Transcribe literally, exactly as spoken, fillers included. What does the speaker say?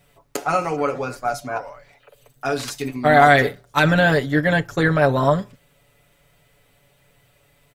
I don't know what it was last map. I was just getting... Alright, alright. I'm gonna... You're gonna clear my long.